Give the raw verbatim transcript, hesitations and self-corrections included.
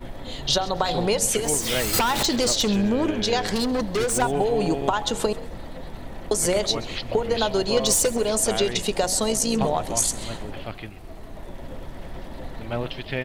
Já no bairro Mercês, parte deste muro de arrimo desabou e o pátio foi... O Z E D, Coordenadoria de Segurança de Edificações e Imóveis.